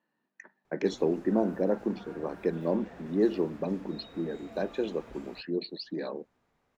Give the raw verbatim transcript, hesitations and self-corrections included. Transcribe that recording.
Aquesta última encara conserva aquest nom i és on van construir habitatges de promoció social.